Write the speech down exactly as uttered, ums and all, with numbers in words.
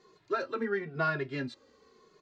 Let, let me read nine again.